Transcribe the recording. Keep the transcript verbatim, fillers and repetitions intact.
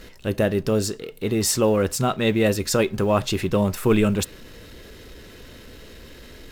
like that, it does it is slower. It's not maybe as exciting to watch if you don't fully understand